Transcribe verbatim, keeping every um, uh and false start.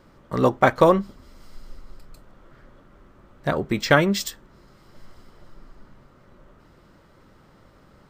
and log back on, that will be changed.